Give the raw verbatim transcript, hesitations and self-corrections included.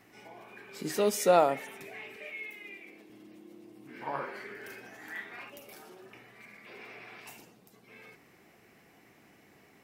She's so soft. Mark.